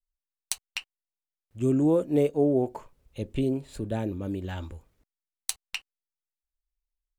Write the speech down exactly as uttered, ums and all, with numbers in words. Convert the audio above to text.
Jo-Luo ne owuok e piny Sudan ma milambo.